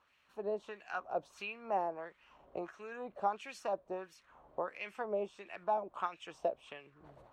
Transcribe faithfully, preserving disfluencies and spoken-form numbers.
definition of obscene matter included contraceptives or information about contraception.